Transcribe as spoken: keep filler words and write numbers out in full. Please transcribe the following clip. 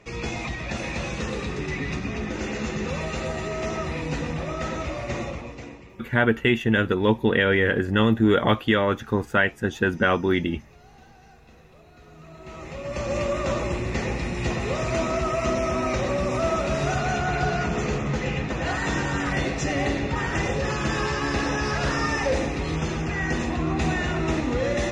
Habitation of the local area is known through archaeological sites such as Balbridie.